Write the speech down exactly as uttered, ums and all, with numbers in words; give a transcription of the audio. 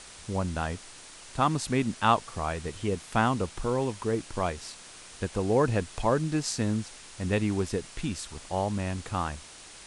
One night, Thomas made an outcry that he had found a pearl of great price, that the Lord had pardoned his sins, and that he was at peace with all mankind.